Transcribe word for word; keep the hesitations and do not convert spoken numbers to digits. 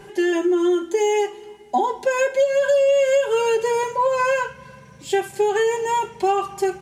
Demandez, on peut bien rire de moi, je ferai n'importe quoi.